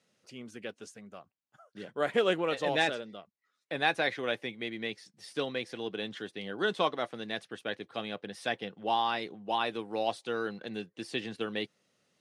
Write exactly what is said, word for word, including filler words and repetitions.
teams to get this thing done. Yeah. Right. Like when it's and all said and done. And that's actually what I think maybe makes still makes it a little bit interesting here. We're going to talk about from the Nets perspective coming up in a second, why why the roster and, and the decisions they're making